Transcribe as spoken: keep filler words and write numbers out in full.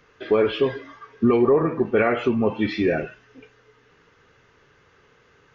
esfuerzo, logró recuperar su motricidad.